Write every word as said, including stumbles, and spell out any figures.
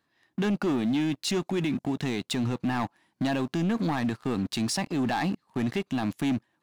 Đơn cử như chưa quy định cụ thể trường hợp nào nhà đầu tư nước ngoài được hưởng chính sách ưu đãi, khuyến khích làm phim